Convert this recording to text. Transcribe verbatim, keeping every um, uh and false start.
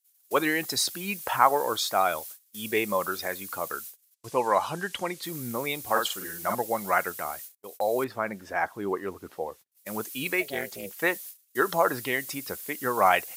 Whether you're into speed, power, or style, eBay Motors has you covered. With over one hundred twenty-two million parts for your number one ride or die, you'll always find exactly what you're looking for. And with eBay Guaranteed Fit, your part is guaranteed to fit your ride